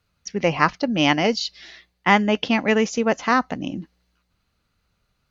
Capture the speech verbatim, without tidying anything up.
who they have to manage, and they can't really see what's happening.